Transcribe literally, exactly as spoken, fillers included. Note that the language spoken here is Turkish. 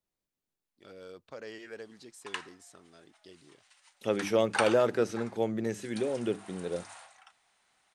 e, parayı verebilecek seviyede insanlar geliyor. Tabii şu an kale arkasının kombinesi bile on dört bin lira.